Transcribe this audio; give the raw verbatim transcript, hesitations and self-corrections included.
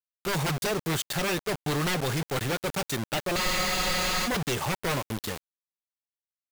ଏକ ହଜାର ପୃଷ୍ଠାର ଏକ ପୁରୁଣା ବହି ପଢ଼ିବା କଥା ଚିନ୍ତା କଲା ମୋ ଦେହ କଣ ହୋଇଯାଏ।